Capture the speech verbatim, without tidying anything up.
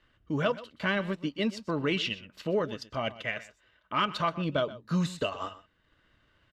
who helped kind of with the inspiration for this podcast. I'm talking about Gustav.